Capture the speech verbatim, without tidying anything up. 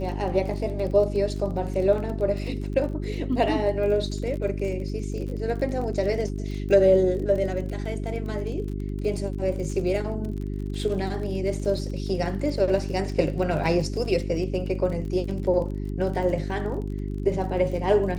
Habría que hacer negocios con Barcelona, por ejemplo, para, no lo sé, porque sí, sí, eso lo he pensado muchas veces. Lo, del, lo de la ventaja de estar en Madrid, pienso a veces, si hubiera un tsunami de estos gigantes, o las gigantes, que bueno, hay estudios que dicen que con el tiempo no tan lejano desaparecerá alguna